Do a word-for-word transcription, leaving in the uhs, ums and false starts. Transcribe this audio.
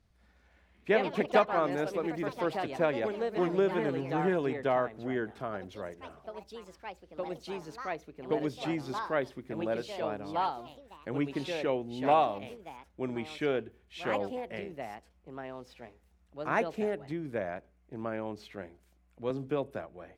If you haven't picked up on this, let me be the first to tell you, we're living in really dark, weird times right now. But with Jesus Christ, we can let it slide. But with Jesus Christ, we can let it slide on. And we can show love when we should show angst. I can't do that in my own strength. I can't do that in my own strength. I wasn't built that way.